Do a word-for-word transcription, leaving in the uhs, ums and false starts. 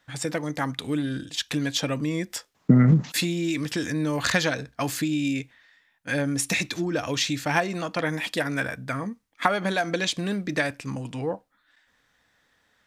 حسيتك وانت عم تقول كلمة شراميط في مثل انه خجل او في مستحي تقولها او شيء، فهاي النقطة رح نحكي عنها لقدام. حابب هلا نبلش من بداية الموضوع.